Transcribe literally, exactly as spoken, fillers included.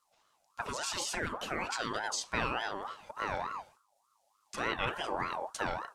Because it's just so encouraging and inspiring uh, to, you know, go out to